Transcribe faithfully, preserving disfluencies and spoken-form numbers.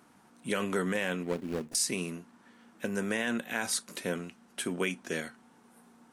younger man what he had seen, and the man asked him to wait there.